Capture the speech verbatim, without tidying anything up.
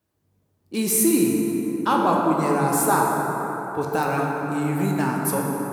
Isii agbakwunyere asaa pụtara iri na atọ.